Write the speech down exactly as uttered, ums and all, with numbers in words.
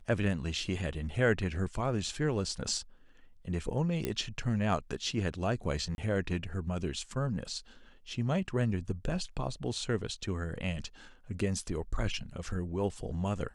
Evidently she had inherited her father's fearlessness, and if only it should turn out that she had likewise inherited her mother's firmness, she might render the best possible service to her aunt against the oppression of her wilful mother.